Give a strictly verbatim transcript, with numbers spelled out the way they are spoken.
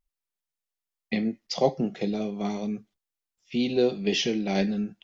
Im Trockenkeller waren viele Wäscheleinen